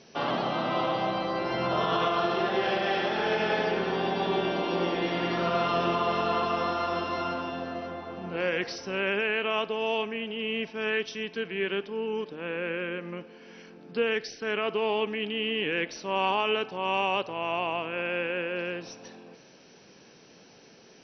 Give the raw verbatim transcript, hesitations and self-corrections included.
Dextera Domini fecit virtutem, dextera Domini exaltata est.